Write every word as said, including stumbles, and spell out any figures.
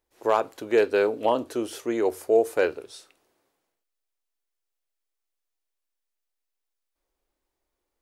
grab together one, two, three or four feathers.